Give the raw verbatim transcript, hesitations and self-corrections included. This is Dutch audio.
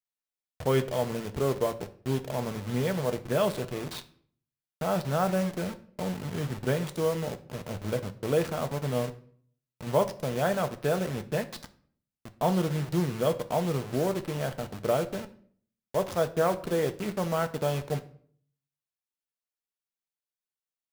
gooi het allemaal in de prullenbak of doe het allemaal niet meer. Maar wat ik wel zeg is, ga eens nadenken, om een uurtje brainstormen of overleg met een collega of wat dan ook. Wat kan jij nou vertellen in je tekst dat anderen niet doen? Welke andere woorden kun jij gaan gebruiken? Wat gaat jou creatiever maken dan je komt?